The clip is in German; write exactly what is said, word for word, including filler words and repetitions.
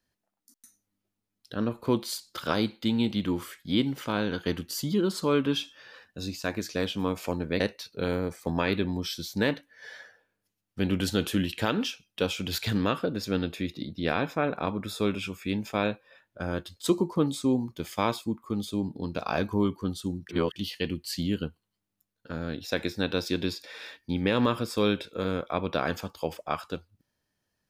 Dann noch kurz drei Dinge, die du auf jeden Fall reduzieren solltest. Also ich sage jetzt gleich schon mal vorneweg, äh, vermeiden musst du es nicht. Wenn du das natürlich kannst, dass du das gern machen, das wäre natürlich der Idealfall, aber du solltest auf jeden Fall äh, den Zuckerkonsum, den Fastfood-Konsum und den Alkoholkonsum deutlich reduzieren. Äh, ich sage jetzt nicht, dass ihr das nie mehr machen sollt, äh, aber da einfach drauf achten.